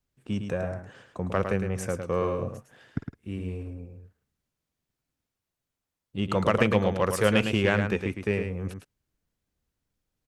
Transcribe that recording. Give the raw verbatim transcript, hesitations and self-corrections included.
quita, comparten mesa todo y, y comparten como porciones gigantes, ¿viste?